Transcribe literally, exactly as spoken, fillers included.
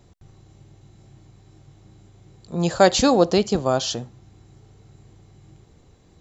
не хочу вот эти ваши